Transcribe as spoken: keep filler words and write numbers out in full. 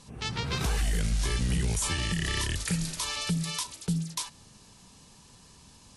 Oriente Music.